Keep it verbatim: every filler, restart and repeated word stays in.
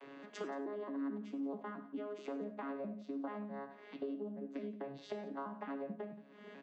除了那样，他们去模仿优秀的大人之外呢，以我们自己本身哦，大人们